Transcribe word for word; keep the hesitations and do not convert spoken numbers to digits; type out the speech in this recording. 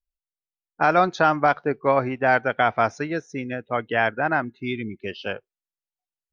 الان چند وقته گاهی درد قفسه سینه تا گردنم تیر میکشه.